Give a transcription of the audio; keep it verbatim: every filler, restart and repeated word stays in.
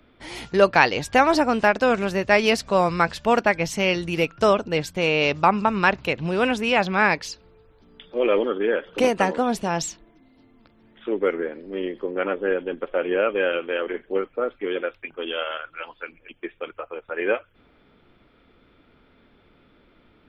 locales. Te vamos a contar todos los detalles con Max Porta, que es el director de este Bam Bam Market. Muy buenos días, Max. Hola, buenos días. ¿Qué tal? ¿Cómo estás? Súper bien, muy con ganas de, de empezar ya, de, de abrir puertas, que hoy a las cinco ya le damos el, el pistoletazo de salida.